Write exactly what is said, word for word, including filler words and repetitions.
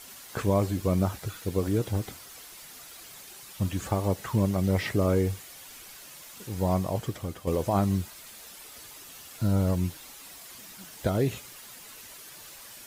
quasi über Nacht repariert hat. Und die Fahrradtouren an der Schlei waren auch total toll. Auf einem ähm, Deich